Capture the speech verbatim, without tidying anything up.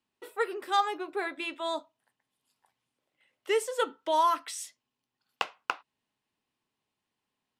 Freaking comic book bird, people! This is a box!